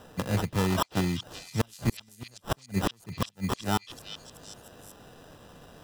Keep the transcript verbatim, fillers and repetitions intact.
as opposed to